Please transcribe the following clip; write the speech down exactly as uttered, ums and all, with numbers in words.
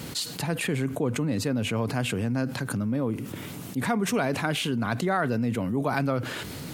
他确实过终点线的时候，他首先他他可能没有，你看不出来他是拿第二的那种。如果按照